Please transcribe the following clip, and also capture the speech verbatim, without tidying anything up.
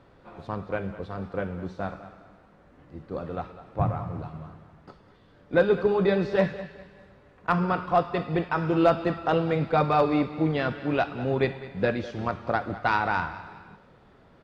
pesantren-pesantren besar itu adalah para ulama. Lalu kemudian Syekh Ahmad Khatib bin Abdul Latif Al-Minkabawi punya pula murid dari Sumatera Utara.